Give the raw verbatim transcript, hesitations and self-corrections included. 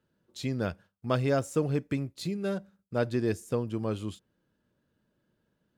Tina, uma reação repentina na direção de uma justiça